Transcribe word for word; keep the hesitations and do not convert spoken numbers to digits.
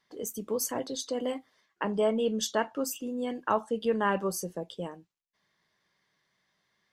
ist die Bushaltestelle, an der neben Stadtbuslinien auch Regionalbusse verkehren.